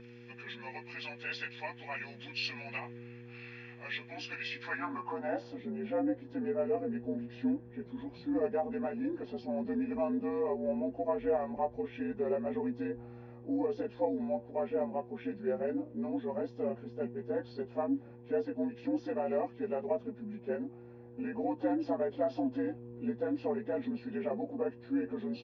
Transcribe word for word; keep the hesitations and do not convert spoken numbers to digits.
que je me représentais cette fois pour aller au bout de ce mandat. Euh, je pense que les citoyens me connaissent, je n'ai jamais quitté mes valeurs et mes convictions. J'ai toujours su euh, garder ma ligne, que ce soit en deux mille vingt-deux euh, où on m'encourageait à me rapprocher de la majorité, ou euh, cette fois où on m'encourageait à me rapprocher du R N. Non, je reste euh, Christelle Pétex, cette femme qui a ses convictions, ses valeurs, qui est de la droite républicaine. Les gros thèmes, ça va être la santé, les thèmes sur lesquels je me suis déjà beaucoup battu et que je ne